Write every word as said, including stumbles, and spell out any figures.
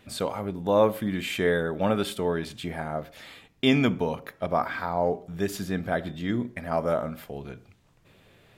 So I would love for you to share one of the stories that you have in the book about how this has impacted you and how that unfolded.